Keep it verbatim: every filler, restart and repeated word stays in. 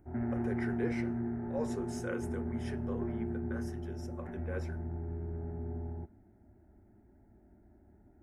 But the tradition also says that we should believe the messages of the desert.